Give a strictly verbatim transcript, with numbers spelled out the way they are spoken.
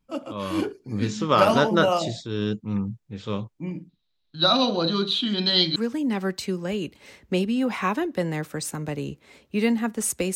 呃，没事吧？然那那其后呢，实，嗯，你说，嗯，然后我就去那个。Really never too late. Maybe you haven't been there for somebody. You didn't have the space